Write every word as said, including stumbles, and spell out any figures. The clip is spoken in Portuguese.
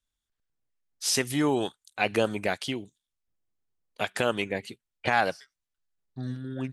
Você viu a Gami ga Kill? A Kami ga Kill? Cara, muito